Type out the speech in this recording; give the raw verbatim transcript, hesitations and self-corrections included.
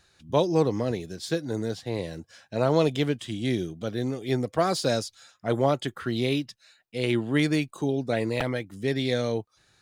boatload of money that's sitting in this hand, and I want to give it to you. But in in the process, I want to create a really cool dynamic video